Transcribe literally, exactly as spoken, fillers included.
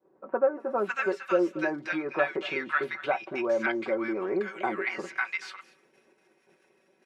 For those of us that don't know geographically exactly where Mongolia is, and its sort of